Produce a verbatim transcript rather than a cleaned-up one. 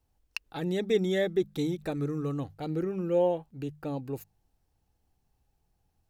Ania be nia be kei Kamerun lo no. Kamerun lo be ka